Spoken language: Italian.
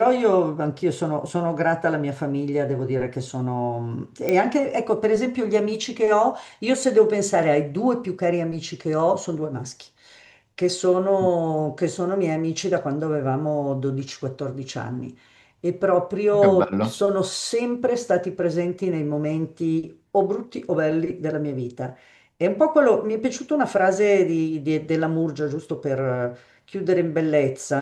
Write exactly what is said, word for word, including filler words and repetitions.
Però io anch'io sono, sono grata alla mia famiglia, devo dire che sono... E anche, ecco, per esempio gli amici che ho, io se devo pensare ai due più cari amici che ho, sono due maschi, che sono, che sono miei amici da quando avevamo dodici quattordici anni e Che proprio bello. sono sempre stati presenti nei momenti o brutti o belli della mia vita. È un po' quello, mi è piaciuta una frase di, di- della Murgia, giusto per eh, chiudere in bellezza.